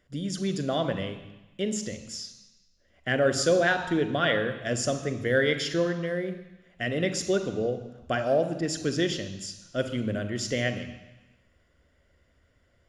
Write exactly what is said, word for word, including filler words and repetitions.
These we denominate instincts, and are so apt to admire as something very extraordinary and inexplicable by all the disquisitions of human understanding.